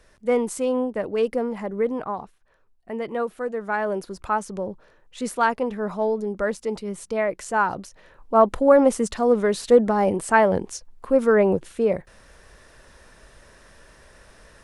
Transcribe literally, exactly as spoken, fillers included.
Then, seeing that Wakem had ridden off, and that no further violence was possible, she slackened her hold and burst into hysteric sobs, while poor Missus Tulliver stood by in silence, quivering with fear.